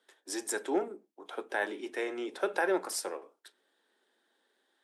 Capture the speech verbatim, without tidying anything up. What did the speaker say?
زيت زيتون، وتحط عليه ايه تاني، تحط عليه مكسرات.